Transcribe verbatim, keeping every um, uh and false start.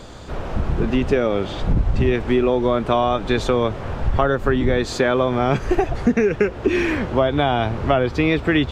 The details, T F B logo on top, just so harder for you guys to sell them, huh? But nah, but this thing is pretty